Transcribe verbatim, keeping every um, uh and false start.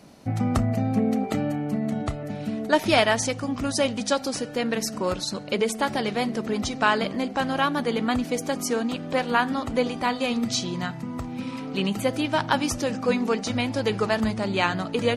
La fiera si è conclusa il diciotto settembre scorso ed è stata l'evento principale nel panorama delle manifestazioni per l'anno dell'Italia in Cina. L'iniziativa ha visto il coinvolgimento del governo italiano e di